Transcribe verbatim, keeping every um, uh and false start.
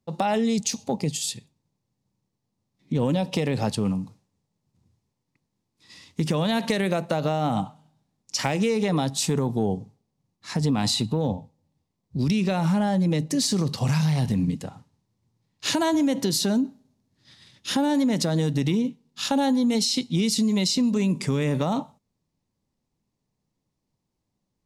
빨리 축복해 주세요. 이 언약궤를 가져오는 거예요. 이렇게 언약궤를 갖다가 자기에게 맞추려고 하지 마시고 우리가 하나님의 뜻으로 돌아가야 됩니다. 하나님의 뜻은 하나님의 자녀들이 하나님의 시, 예수님의 신부인 교회가